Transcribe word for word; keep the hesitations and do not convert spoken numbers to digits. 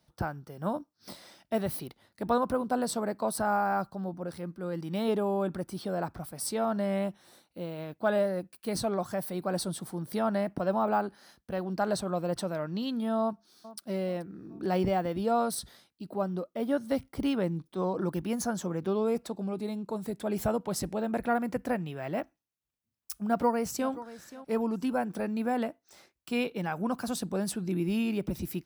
obstante, ¿no? Es decir, que podemos preguntarle sobre cosas como, por ejemplo, el dinero, el prestigio de las profesiones, eh, cuáles, qué son los jefes y cuáles son sus funciones. Podemos hablar, preguntarle sobre los derechos de los niños, eh, la idea de Dios. Y cuando ellos describen todo lo que piensan sobre todo esto, cómo lo tienen conceptualizado, pues se pueden ver claramente tres niveles. Una progresión, Una progresión evolutiva en tres niveles que en algunos casos se pueden subdividir y especificar